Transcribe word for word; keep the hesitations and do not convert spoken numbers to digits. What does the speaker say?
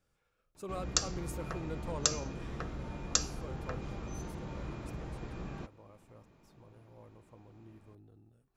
Som administrationen talar om, företag bara för att man har någon form av nyvunnen